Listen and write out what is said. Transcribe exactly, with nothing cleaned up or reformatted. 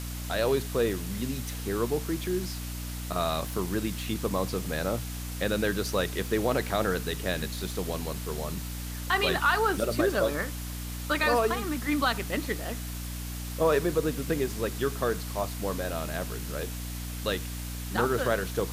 I always play really terrible creatures uh, for really cheap amounts of mana, and then they're just like, if they want to counter it, they can. It's just a one one for one. I mean, like, I was too though. Like I was oh, playing you... the green black adventure deck. Oh, I mean, but like the thing is, like your cards cost more mana on average, right? Like Murderous Rider still